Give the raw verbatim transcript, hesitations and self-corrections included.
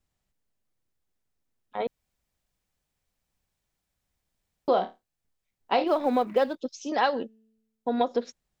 ايوه. ايوه هما بجد تفصين قوي. هما تفصين.